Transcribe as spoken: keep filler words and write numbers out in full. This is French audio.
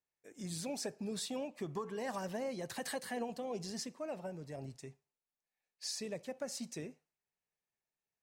ils ont cette notion que Baudelaire avait il y a très très très longtemps. Il disait, c'est quoi la vraie modernité ? C'est la capacité